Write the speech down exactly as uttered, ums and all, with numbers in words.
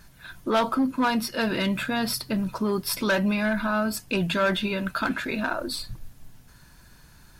Local points of interest include Sledmere House, a Georgian country house.